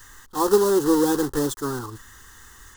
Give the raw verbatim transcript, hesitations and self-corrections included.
All the letters were read and passed around.